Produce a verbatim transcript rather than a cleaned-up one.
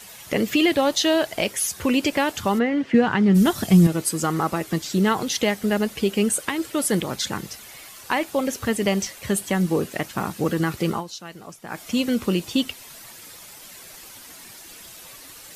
Denn viele deutsche Ex-Politiker trommeln für eine noch engere Zusammenarbeit mit China und stärken damit Pekings Einfluss in Deutschland. Altbundespräsident Christian Wulff etwa wurde nach dem Ausscheiden aus der aktiven Politik